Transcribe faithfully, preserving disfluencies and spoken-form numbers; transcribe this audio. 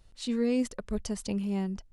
She raised a protesting hand.